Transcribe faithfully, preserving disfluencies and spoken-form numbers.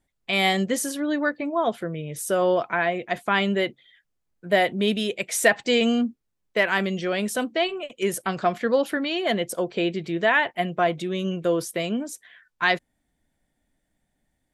And this is really working well for me. So I, I find that that maybe accepting that I'm enjoying something is uncomfortable for me, and it's okay to do that. And by doing those things, I've